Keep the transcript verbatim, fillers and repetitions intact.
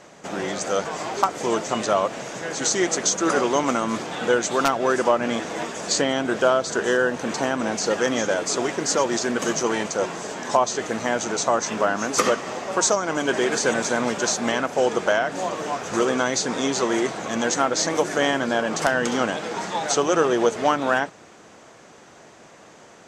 The hot fluid comes out. So you see it's extruded aluminum. There's, we're not worried about any sand or dust or air and contaminants of any of that. So we can sell these individually into caustic and hazardous harsh environments. But for selling them into data centers, then we just manifold the back really nice and easily, and there's not a single fan in that entire unit. So literally with one rack